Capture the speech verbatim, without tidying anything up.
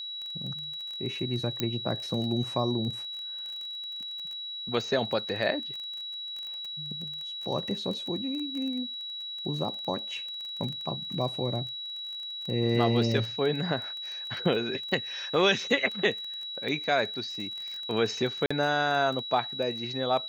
Deixa eles acreditar que são lunfa-lunfa. Você é um Potterhead? Os Potter só se for de, de usar pote pra baforar. É... Mas você foi na... Você... Aí, cara, tossi. Você foi na... no parque da Disney lá